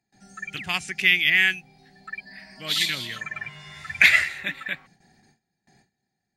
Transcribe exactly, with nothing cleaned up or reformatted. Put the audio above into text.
The Pasta King and... Well, you know the other guy.